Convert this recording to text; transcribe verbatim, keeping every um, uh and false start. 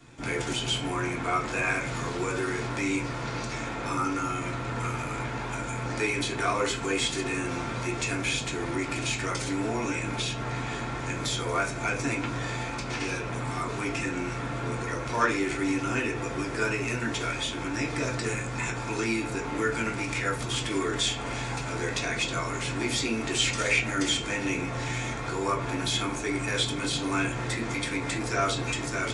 Papers this morning about that, or whether it be on uh, uh, billions of dollars wasted in the attempts to reconstruct New Orleans. And so I, th I think that uh, we can, that our party is reunited, but we've got to energize them, and they've got to have, believe that we're going to be careful stewards of their tax dollars. We've seen discretionary spending go up in some estimates in the last two, between two thousand and two thousand